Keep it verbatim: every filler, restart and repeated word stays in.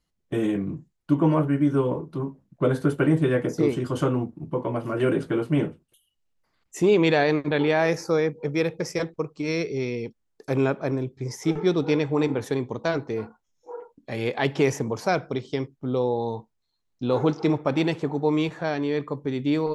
Eh, ¿tú cómo has vivido, tú, cuál es tu experiencia, ya que tus Sí, hijos son un, un poco más mayores que los míos? sí, mira, en realidad eso es, es bien especial porque eh, en, la- en el principio tú tienes una inversión importante. Eh, hay que desembolsar, por ejemplo, los últimos patines que ocupó mi hija a nivel competitivo